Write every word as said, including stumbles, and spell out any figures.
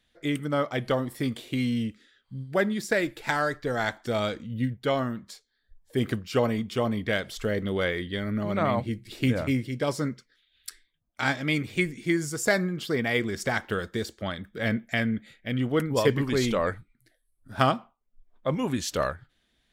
Even though I don't think he, when you say character actor, you don't think of Johnny Johnny Depp straight away. You know what no. I mean? He he, yeah. he he doesn't. I mean, he he's essentially an A-list actor at this point, and and and you wouldn't well, typically a movie star, huh? A movie star.